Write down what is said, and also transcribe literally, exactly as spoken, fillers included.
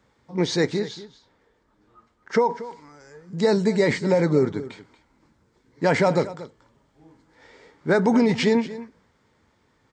altmış sekiz çok geldi geçtileri gördük. Yaşadık. Ve bugün için